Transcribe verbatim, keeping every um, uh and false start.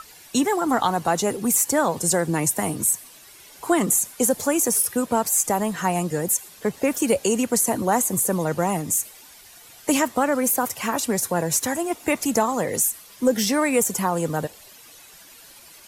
Even when we're on a budget, we still deserve nice things. Quince is a place to scoop up stunning high-end goods for fifty to eighty percent less than similar brands. They have buttery soft cashmere sweaters starting at fifty dollars, luxurious Italian leather